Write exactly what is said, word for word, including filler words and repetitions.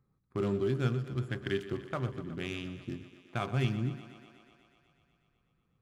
Foram dois anos que você acreditou que estava tudo bem, que estava indo